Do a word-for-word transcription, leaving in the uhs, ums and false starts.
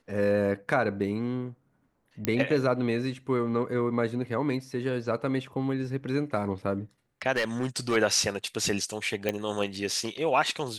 É, cara, bem, bem É, pesado mesmo. E, tipo, eu não, eu imagino que realmente seja exatamente como eles representaram, sabe? cara, é muito doida a cena. Tipo assim, eles estão chegando em Normandia assim. Eu acho que é uns